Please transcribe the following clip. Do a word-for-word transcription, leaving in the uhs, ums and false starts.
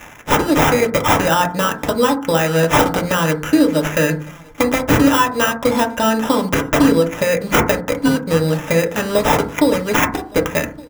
He assured that she ought not to like Lila and did not approve of her, and that she ought not to have gone home to tea with her and spent the evening with her unless she fully respected her.